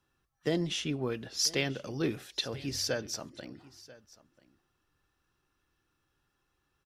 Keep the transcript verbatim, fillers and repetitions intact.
Then she would stand aloof till he said something.